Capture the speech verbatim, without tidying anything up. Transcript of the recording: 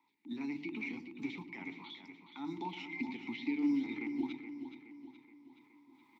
la destitución de sus cargos. Ambos interpusieron el recurso